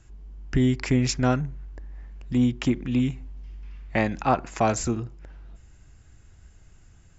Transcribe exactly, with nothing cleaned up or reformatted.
P Krishnan Lee Kip Lee and Art Fazil